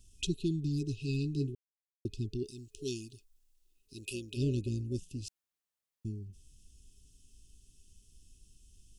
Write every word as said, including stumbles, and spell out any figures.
took him by the hand and went to the temple and prayed, and came down again with these.